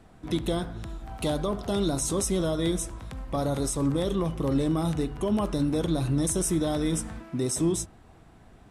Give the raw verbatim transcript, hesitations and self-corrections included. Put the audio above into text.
que adoptan las sociedades para resolver los problemas de cómo atender las necesidades de sus